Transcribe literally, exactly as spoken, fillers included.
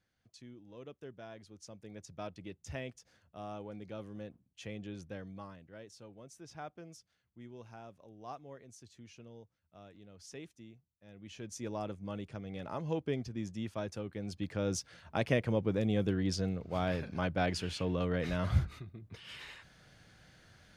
to load up their bags with something that's about to get tanked uh, when the government changes their mind, right? So once this happens, we will have a lot more institutional, uh, you know, safety, and we should see a lot of money coming in. I'm hoping to these DeFi tokens because I can't come up with any other reason why my bags are so low right now.